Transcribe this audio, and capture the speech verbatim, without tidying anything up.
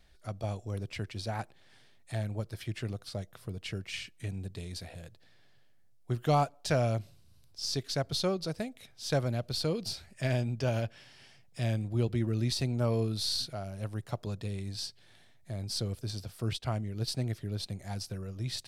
about where the church is at and what the future looks like for the church in the days ahead. We've got uh, six episodes, I think, seven episodes, and uh, and we'll be releasing those uh, every couple of days. And so if this is the first time you're listening, if you're listening as they're released,